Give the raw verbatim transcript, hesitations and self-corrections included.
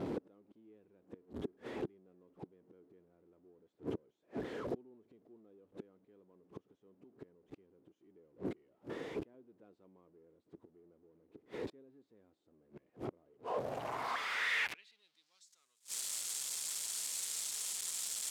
Tätä on kierrätetty linnannotkuvien pöytien äärellä vuodesta toiseen. Kulunutkin kunnanjohtaja on kelvannut, koska se on tukenut kierrätysideologiaa. Käytetään samaa vierasta kuin viime vuonnakin. Siellä se seassa menee. Raivo. Presidentin vastaanotto.